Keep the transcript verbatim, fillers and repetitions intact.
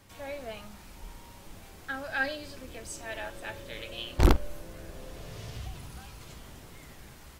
Driving. I'll, I'll usually give shoutouts after the game.